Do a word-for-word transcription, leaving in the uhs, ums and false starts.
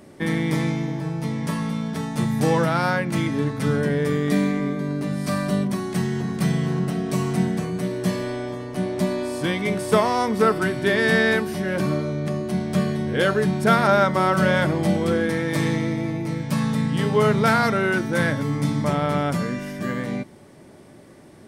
before I needed grace. Singing songs of redemption every time I ran away. You were louder than my